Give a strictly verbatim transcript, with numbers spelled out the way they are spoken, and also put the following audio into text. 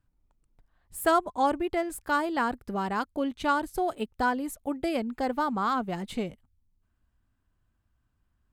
સબઓર્બિટલ Skylark દ્વારા કુલ ચારસો એકતાલીસ ઉડ્ડયન કરવામાં આવ્યા છે.